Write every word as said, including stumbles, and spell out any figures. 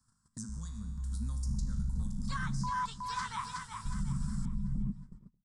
His appointment was not until a quarter... God, God, damn it!